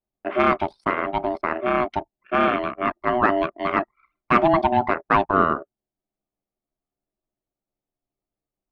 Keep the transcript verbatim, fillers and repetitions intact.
ห้าจุดสามจนถึงสามห้าจุดห้านะครับทั้งวันนะครับการที่มันจะมีโอกาสไปต่อ